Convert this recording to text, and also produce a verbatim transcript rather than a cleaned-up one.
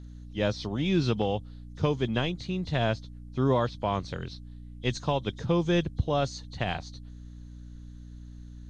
Yes, reusable COVID nineteen test through our sponsors. It's called the COVID Plus test.